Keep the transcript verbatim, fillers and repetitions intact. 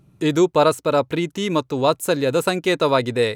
ಇದು ಪರಸ್ಪರ ಪ್ರೀತಿ ಮತ್ತು ವಾತ್ಸಲ್ಯದ ಸಂಕೇತವಾಗಿದೆ.